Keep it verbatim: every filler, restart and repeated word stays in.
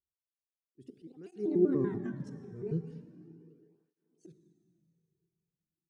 Hvis du bliver med lige nu,